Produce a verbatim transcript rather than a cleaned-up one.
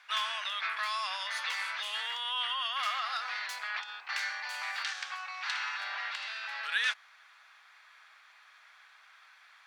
all across the floor. But if